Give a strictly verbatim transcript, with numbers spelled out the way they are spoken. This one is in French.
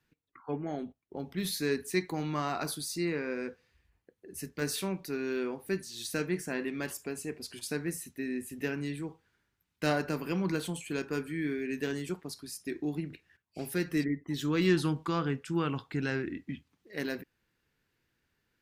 Vraiment, en, en plus, euh, tu sais, quand on m'a associé euh, cette patiente, euh, en fait, je savais que ça allait mal se passer parce que je savais que c'était ces derniers jours. T'as, t'as vraiment de la chance que tu l'as pas vue euh, les derniers jours parce que c'était horrible. En fait, elle était joyeuse encore et tout, alors qu'elle a eu- elle avait